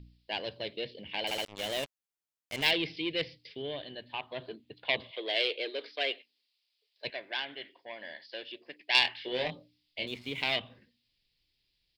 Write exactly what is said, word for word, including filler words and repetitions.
that look like this and highlight in yellow. And now you see this tool in the top left, it's called fillet. It looks like like a rounded corner. So if you click that tool and you see how